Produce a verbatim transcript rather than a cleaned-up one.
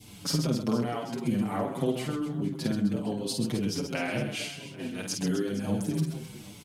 sometimes burnout in our culture, we tend to almost look at it as a badge, and that's very unhealthy.